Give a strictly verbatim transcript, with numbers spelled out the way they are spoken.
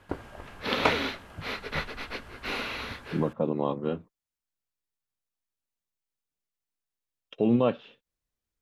Bakalım abi. Tolunay.